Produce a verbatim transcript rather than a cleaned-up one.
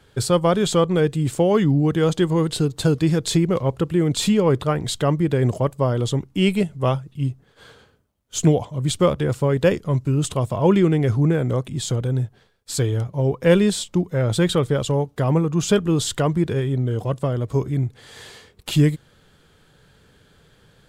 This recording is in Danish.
Så var det sådan, at i forrige uge, og det er også derfor, vi har taget det her tema op, der blev en ti-årig dreng skambidt af en rottweiler, som ikke var i snor. Og vi spørger derfor i dag, om bødestraf og aflivning af hunde er nok i sådanne sager. Og Alice, du er seksoghalvfjerds år gammel, og du er selv blevet skambidt af en rottweiler på en kirke.